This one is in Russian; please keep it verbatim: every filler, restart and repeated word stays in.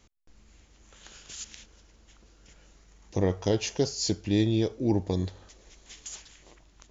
прокачка сцепления урбан